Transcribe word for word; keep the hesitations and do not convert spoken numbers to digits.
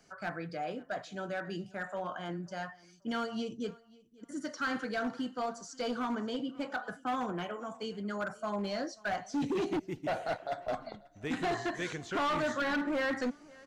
work every day, but, you know, they're being careful. And, uh, you know, you, you, this is a time for young people to stay home and maybe pick up the phone. I don't know if they even know what a phone is, but they can, they can certainly call their grandparents and